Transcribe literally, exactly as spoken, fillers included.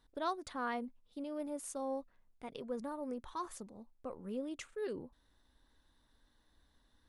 But all the time, he knew in his soul that it was not only possible, but really true.